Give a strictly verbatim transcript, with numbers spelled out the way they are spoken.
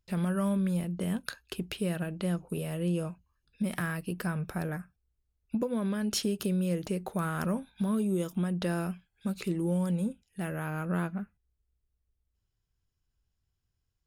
Tamarom mia adek ki piero adek wi ariyo me a ki Kampala. Boma man tye ki myel tekwaro ma oywek mada ma kilwongo ni Laraka Raka.